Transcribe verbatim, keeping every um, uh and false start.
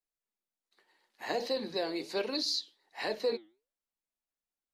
Ha-t-an da iferres, ha-t-an